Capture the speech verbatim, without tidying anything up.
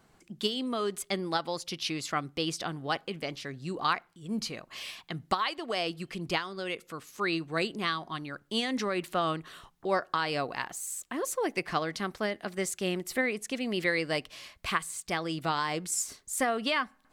game modes and levels to choose from based on what adventure you are into. And by the way, you can download it for free right now on your Android phone or iOS. I also like the color template of this game. It's very, it's giving me very like pastel-y vibes. So yeah,